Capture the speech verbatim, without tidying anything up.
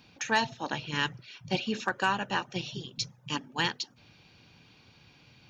dreadful to him that he forgot about the heat and went